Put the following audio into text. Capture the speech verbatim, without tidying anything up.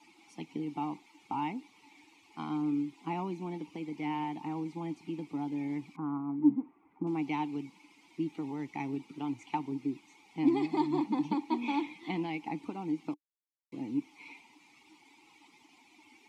It's like about five. Um, I always wanted to play the dad. I always wanted to be the brother. Um, when my dad would leave for work, I would put on his cowboy boots. And, and, and like, I put on his coat.